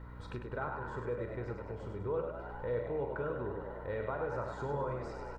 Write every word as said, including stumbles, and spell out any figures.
os que tratam sobre a defesa do consumidor, é, colocando é, várias ações,